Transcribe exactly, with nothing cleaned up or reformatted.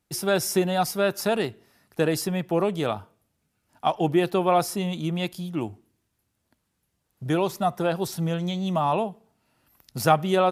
své syny a své dcery, které jsi mi porodila, a obětovala si jim je k jídlu. Bylo snad tvého smilnění málo? Zabíjela